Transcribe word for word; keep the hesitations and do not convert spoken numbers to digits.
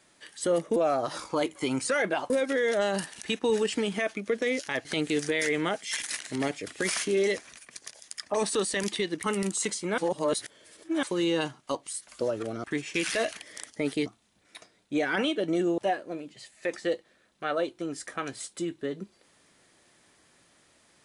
So, who uh, like things, sorry about whoever uh, people wish me happy birthday, I thank you very much. I much appreciate it. Also, same to the one hundred sixty-nine host. Hopefully, uh, oops, the light one. Appreciate that. Thank you. Yeah, I need a new that. Let me just fix it. My light thing's kind of stupid.